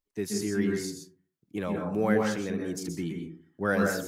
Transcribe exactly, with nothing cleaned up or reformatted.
this series, you know, more interesting than it needs to be. Whereas